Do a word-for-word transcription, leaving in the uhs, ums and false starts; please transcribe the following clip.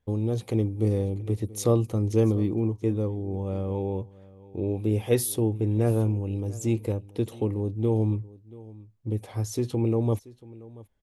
والناس كانت ب- بتتسلطن زي ما بيقولوا كده و... و... وبيحسوا بالنغم والمزيكا بتدخل ودنهم، بتحسسهم ان هم